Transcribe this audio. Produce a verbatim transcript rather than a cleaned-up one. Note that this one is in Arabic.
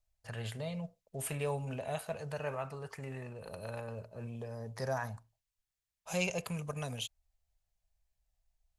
الرجلين، وفي اليوم الآخر أدرب عضلة ال- آه، الذراعين. هاي أكمل برنامج.